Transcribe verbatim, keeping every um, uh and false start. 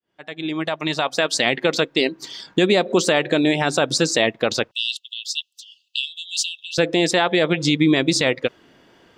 Data की limit अपने हिसाब से आप सेट कर सकते हैं, जो भी आपको सेट करने हो यहाँ से आप इसे सेट कर सकते हैं। इस प्रकार से एम बी में सेट कर सकते हैं इसे आप, या फिर जी बी में भी सेट कर